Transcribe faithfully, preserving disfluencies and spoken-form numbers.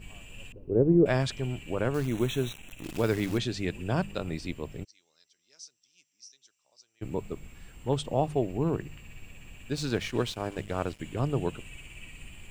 Whatever you ask him, whatever he wishes, whether he wishes he had not done these evil things, he will answer, yes, indeed, these things are causing me the most awful worry. This is a sure sign that God has begun the work of